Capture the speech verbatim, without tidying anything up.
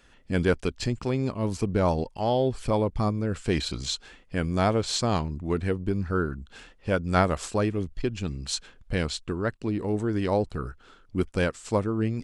And at the tinkling of the bell all fell upon their faces, and not a sound would have been heard, had not a flight of pigeons passed directly over the altar, with that fluttering